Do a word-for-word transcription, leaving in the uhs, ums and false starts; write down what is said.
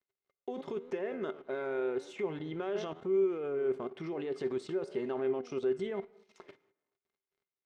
Autre thème euh, sur l'image un peu, enfin euh, toujours lié à Thiago Silva, parce qu'il y a énormément de choses à dire.